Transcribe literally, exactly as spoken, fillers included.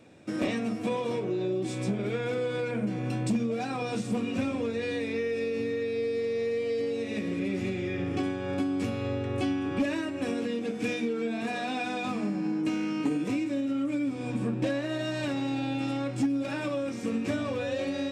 and the four wheels turn two hours from nowhere. Got nothing to figure out, we're leaving room for doubt. Two hours from nowhere.